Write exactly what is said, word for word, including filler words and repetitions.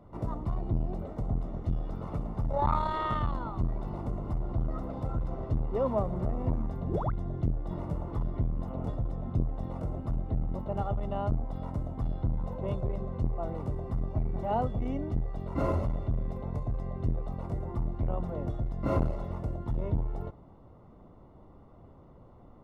Wow! Yo, ma'am. Punta na kami ng Penguin Park. Alvin Romel. Okay.